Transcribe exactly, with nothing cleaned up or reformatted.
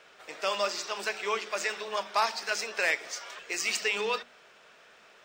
Então nós estamos aqui hoje fazendo uma parte das entregas. Existem outras